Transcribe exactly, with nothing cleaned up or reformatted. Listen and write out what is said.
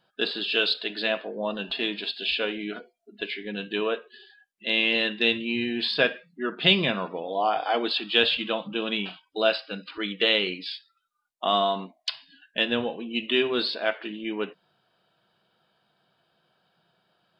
This is just example one and two just to show you that you're going to do it. And then you set your ping interval. I, I would suggest you don't do any less than three days. Um, and then what you do is after you would